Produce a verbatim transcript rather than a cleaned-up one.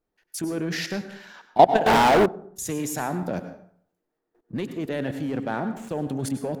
zurüsten, aber auch sie senden. Nicht in diesen vier Bänden, sondern wo sie Gott